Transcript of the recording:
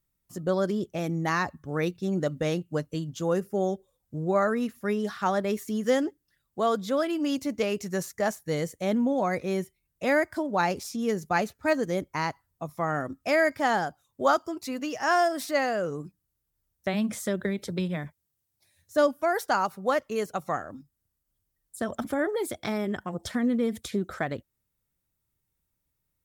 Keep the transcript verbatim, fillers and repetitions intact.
responsibility and not breaking the bank with a joyful, worry-free holiday season? Well, joining me today to discuss this and more is Erica White. She is Vice President at Affirm. Erica, welcome to the O Show. Thanks. So great to be here. So first off, what is Affirm? So Affirm is an alternative to credit.